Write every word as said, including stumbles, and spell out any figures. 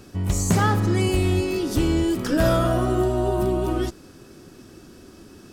Softly you close.